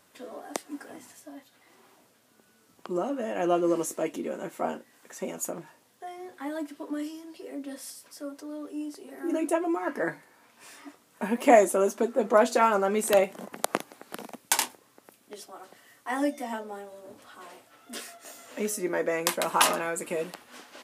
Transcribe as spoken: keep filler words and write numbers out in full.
to the left, you guys decide. Love it. I love the little spike you do in the front. Looks handsome. And I like to put my hand here just so it's a little easier. You like to have a marker. Okay, so let's put the brush down and let me say. Just wanna. I like to have mine a little high. I used to do my bangs real high when I was a kid.